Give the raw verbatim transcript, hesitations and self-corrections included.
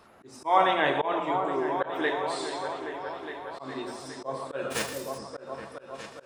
This morning I want you to reflect on this gospel text.